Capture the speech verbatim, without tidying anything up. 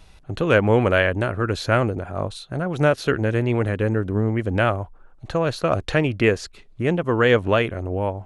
Until that moment I had not heard a sound in the house, and I was not certain that anyone had entered the room even now, until I saw a tiny disc, the end of a ray of light on the wall.